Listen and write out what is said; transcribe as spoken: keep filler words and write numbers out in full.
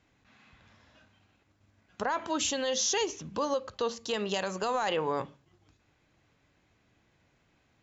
пропущенные шесть было кто с кем я разговариваю